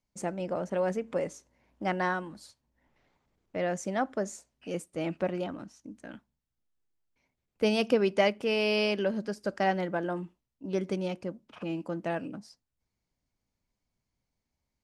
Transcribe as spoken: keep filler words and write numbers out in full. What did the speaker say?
mis amigos, algo así, pues ganábamos. Pero si no, pues este, perdíamos. Entonces, tenía que evitar que los otros tocaran el balón y él tenía que, que encontrarnos.